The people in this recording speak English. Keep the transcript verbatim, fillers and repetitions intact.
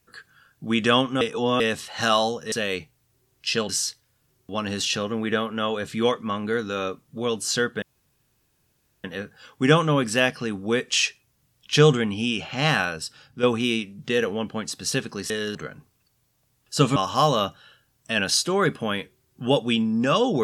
We don't know if Hel is a child, one of his children. We don't know if Jortmungr, the world serpent, we don't know exactly which children he has, though he did at one point specifically say children. So for Valhalla and a story point, what we know